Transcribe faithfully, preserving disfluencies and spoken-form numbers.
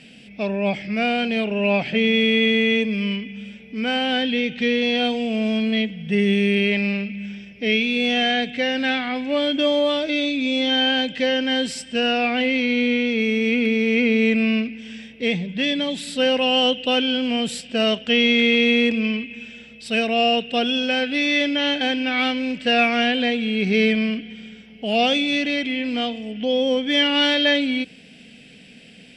الرحمن الرحيم مالك يوم الدين إياك نعبد وإياك نستعين اهدنا الصراط المستقيم صراط الذين أنعمت عليهم غير المغضوب عليهم